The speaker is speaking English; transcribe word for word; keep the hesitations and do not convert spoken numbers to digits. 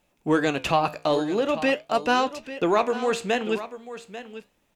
We're going to talk a little bit about the Robert Morris Men with